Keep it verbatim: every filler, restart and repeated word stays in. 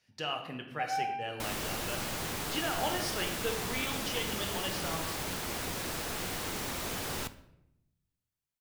dark and depressing there like that. But, do you know, honestly, the real, genuine, honest answer